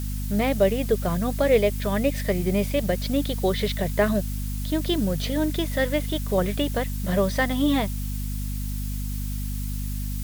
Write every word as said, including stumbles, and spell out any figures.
मैं बड़ी दुकानों पर इलेक्ट्रॉनिक्स खरीदने से बचने की कोशिश करता हूँ क्योंकि मुझे उनकी सर्विस की क्वालिटी पर भरोसा नहीं है।